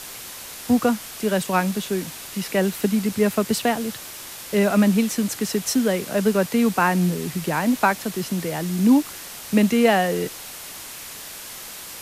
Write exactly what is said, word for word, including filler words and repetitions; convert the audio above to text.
booker de restaurantbesøg, de skal, fordi det bliver for besværligt. Og man hele tiden skal sætte tid af. Og jeg ved godt, det er jo bare en hygiejnefaktor, det er sådan, det er lige nu. Men det er